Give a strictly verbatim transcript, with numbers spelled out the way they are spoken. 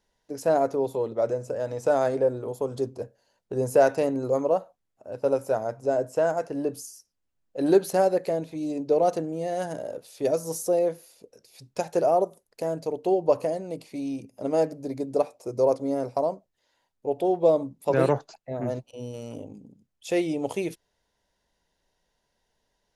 ساعة وصول، بعدين ساعة يعني ساعة إلى الوصول جدة، بعدين ساعتين للعمرة، ثلاث ساعات زائد ساعة اللبس. اللبس هذا كان في دورات المياه في عز الصيف، في تحت الأرض كانت رطوبة كأنك في، أنا ما أقدر قد رحت دورات مياه الحرم، رطوبة لا فظيعة رحت. مم. يعني، شيء مخيف.